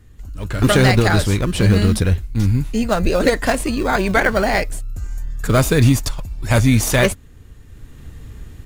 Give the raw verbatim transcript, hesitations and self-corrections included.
Okay. I'm sure he'll do couch. it this week. I'm sure mm-hmm. he'll do it today. Mm-hmm. He gonna be on there cussing you out. You better relax. Cause I said he's. T- has he sat? It's